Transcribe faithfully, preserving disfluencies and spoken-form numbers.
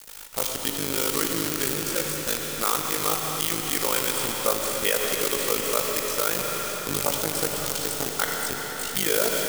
Hast du dich in der ruhigen Minute hingesetzt, einen Plan gemacht, die und die Räume sind dann fertig oder soll fertig sein, und du hast dann gesagt, du hast das dann akzeptiert